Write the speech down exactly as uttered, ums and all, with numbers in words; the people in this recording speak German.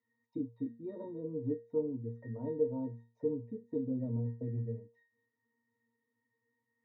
konstituierenden Sitzung des Gemeinderats zum Vizebürgermeister gewählt.